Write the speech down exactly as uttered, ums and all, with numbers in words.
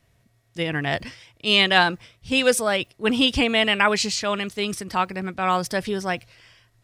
the internet. And um, he was like, when he came in and I was just showing him things and talking to him about all this stuff, he was like,